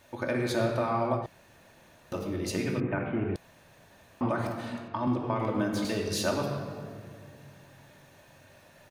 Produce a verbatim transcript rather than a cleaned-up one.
nog ergens uit te halen. Dat jullie zeggen van ja, geef aandacht aan de parlementsleden zelf.